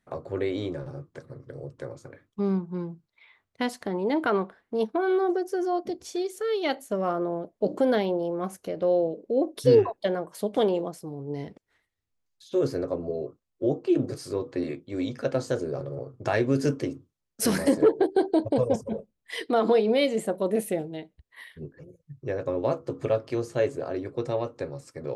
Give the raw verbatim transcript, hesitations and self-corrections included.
あ、これいいなって感じで思ってますね。うんうん。確かになんかあの、日本の仏像って小さいやつはあの屋内にいますけど、大きいのってなんか外にいますもんね。そうですね、なんかもう、大きい仏像っていう言い方したず、あの、大仏って言ってそうますよ。そうそうまあもうイメージそこですよね。いや、だからワットプラキオサイズ、あれ横たわってますけど、